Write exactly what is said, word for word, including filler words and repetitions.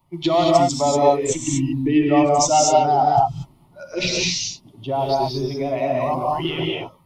Johnson's about to get baited off the side of the map. Josh, this isn't going to end well for you.